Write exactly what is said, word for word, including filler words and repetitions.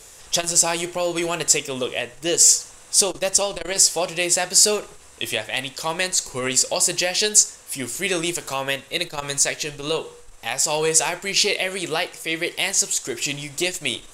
chances are you probably want to take a look at this. So that's all there is for today's episode. If you have any comments, queries or suggestions, feel free to leave a comment in the comment section below. As always, I appreciate every like, favorite and subscription you give me.